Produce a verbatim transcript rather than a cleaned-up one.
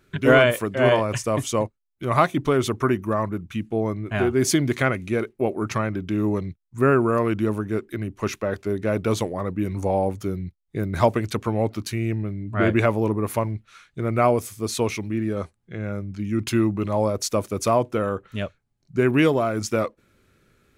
doing right, for doing right. all that stuff. So, you know, hockey players are pretty grounded people, and yeah. they, they seem to kind of get what we're trying to do. And very rarely do you ever get any pushback that a guy doesn't want to be involved in in helping to promote the team and right. maybe have a little bit of fun. You know, now with the social media and the YouTube and all that stuff that's out there, yep. they realize that